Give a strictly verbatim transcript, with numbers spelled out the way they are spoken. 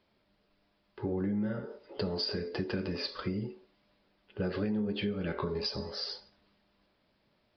Pour l'humain, dans cet état d'esprit, la vraie nourriture est la connaissance.